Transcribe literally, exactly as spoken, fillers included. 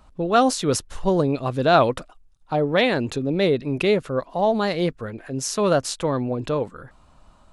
But while she was pulling of it out, I ran to the maid and gave her all my apron, and so that storm went over.